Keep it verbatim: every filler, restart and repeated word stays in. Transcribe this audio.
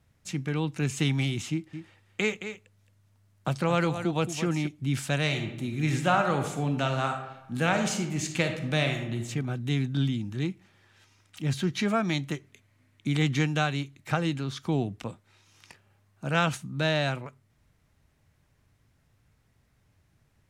per oltre sei mesi e, e a trovare occupazioni differenti. Grisdarrow fonda la Dry City Scat Band insieme a David Lindley e successivamente i leggendari Kaleidoscope, Ralph Baer